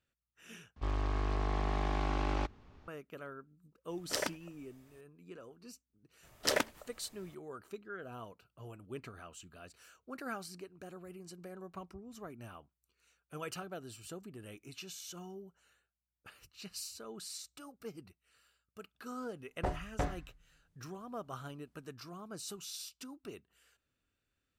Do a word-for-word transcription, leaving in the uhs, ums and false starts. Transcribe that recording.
And our O C and, and, you know, just fix New York, figure it out. Oh, and Winter House, you guys. Winter House is getting better ratings than Vanderpump Rules right now. And when I talk about this with Sophie today, it's just so, just so stupid, but good. And it has, like, drama behind it, but the drama is so stupid.